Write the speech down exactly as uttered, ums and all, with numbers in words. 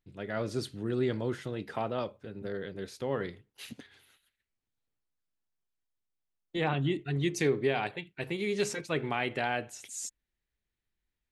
Like I was just really emotionally caught up in their in their story. Yeah, on, you, on YouTube. Yeah, I think I think you can just search like my dad's